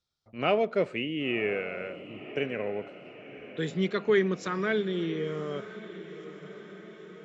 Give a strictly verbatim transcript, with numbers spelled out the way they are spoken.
Навыков и, э, тренировок. То есть никакой эмоциональный, э